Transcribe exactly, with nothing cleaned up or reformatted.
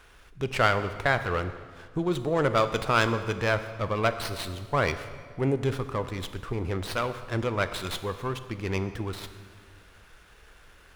the child of Catherine, who was born about the time of the death of Alexis's wife, when the difficulties between himself and Alexis were first beginning to assume